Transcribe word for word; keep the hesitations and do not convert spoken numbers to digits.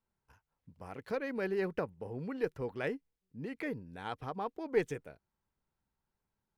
भर्खरै मैले एउटा बहुमूल्य थोकलाई निकै नाफामा पो बेचेँ त।